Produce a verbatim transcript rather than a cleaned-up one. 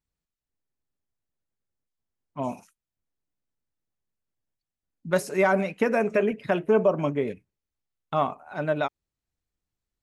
اه بس يعني كده انت ليك خلفيه برمجيه. اه انا لا.